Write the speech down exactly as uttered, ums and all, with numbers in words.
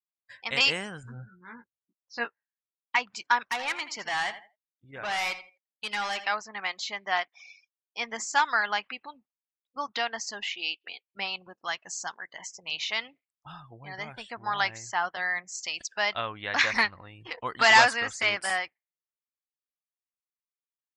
And it they, is. Mm-hmm. So I, do, I'm, I am into that, yeah. But, you know, like I was going to mention that in the summer, like people people don't associate Maine with like a summer destination. Oh, my you know, they gosh, think of more why? like southern states, but oh yeah, definitely. Or but I was going to say that